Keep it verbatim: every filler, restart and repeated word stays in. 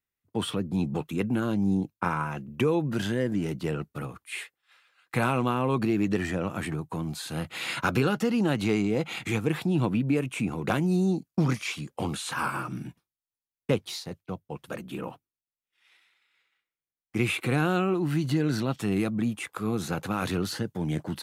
Poslední bod jednání a dobře věděl proč. Král málo kdy vydržel až do konce a byla tedy naděje, že vrchního výběrčího daní určí on sám. Teď se to potvrdilo. Když král uviděl zlaté jablíčko, zatvářil se poněkud